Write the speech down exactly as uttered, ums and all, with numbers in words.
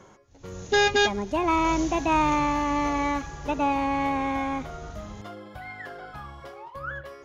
Kita mau jalan, dadah, dadah.